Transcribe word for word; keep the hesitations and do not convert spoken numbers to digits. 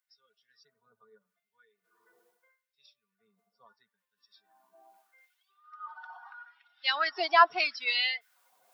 所有支持谢霆锋的朋友，我会继续努力做好自己本分，谢谢。两位最佳配角